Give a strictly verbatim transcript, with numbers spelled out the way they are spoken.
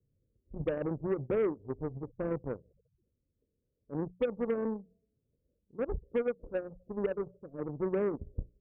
He got into a boat with his disciples. And he said to them, "Let us pull across to the other side of the lake."